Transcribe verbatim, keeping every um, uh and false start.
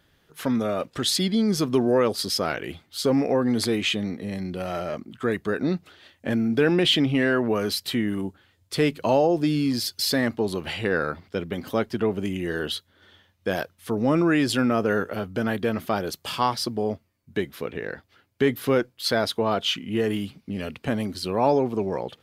From the Proceedings of the Royal Society, some organization in uh, Great Britain, and their mission here was to take all these samples of hair that have been collected over the years that for one reason or another have been identified as possible Bigfoot hair. Bigfoot, Sasquatch, Yeti, you know, depending, because they're all over the world.